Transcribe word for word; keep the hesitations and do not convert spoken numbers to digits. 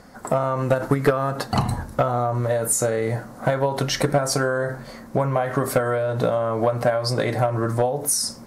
um, that we got. Um, it's a high voltage capacitor, one microfarad, uh, one thousand eight hundred volts.